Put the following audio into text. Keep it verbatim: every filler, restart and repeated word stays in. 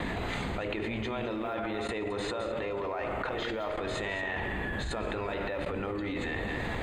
like if you join the lobby and say what's up, they would like cut you out for saying something like that for no reason.